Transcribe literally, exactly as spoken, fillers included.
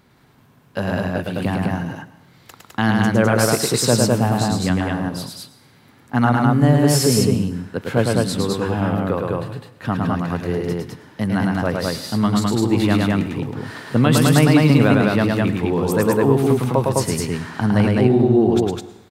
uh, of Uganda. And there are six or seven thousand young adults. And I've never seen the presence or the power of God come like I did in that place, amongst all these young people. The most amazing thing about these young people was they were all from poverty, and they all walked